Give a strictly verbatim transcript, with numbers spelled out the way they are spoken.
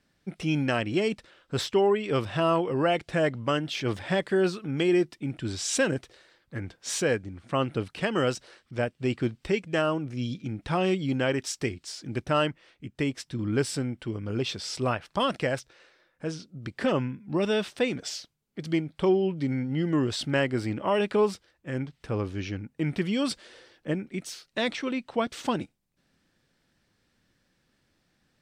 nineteen ninety-eight, a story of how a ragtag bunch of hackers made it into the Senate and said in front of cameras that they could take down the entire United States in the time it takes to listen to a malicious live podcast, has become rather famous. It's been told in numerous magazine articles and television interviews, and it's actually quite funny.